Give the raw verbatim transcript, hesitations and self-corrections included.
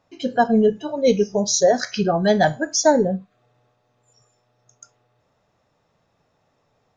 par une tournée de concerts qui l'emmène à Bruxelles.